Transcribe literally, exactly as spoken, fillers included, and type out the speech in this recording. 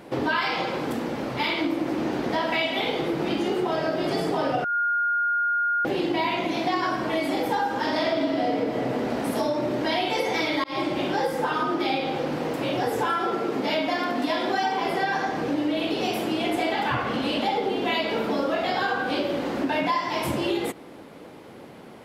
Why? And the pattern which you follow, which is followed. Feel bad in the presence of other people. So when it is analyzed, it was found that it was found that the young boy has a humiliating experience at a party. Later he tried to forward about it, but the experience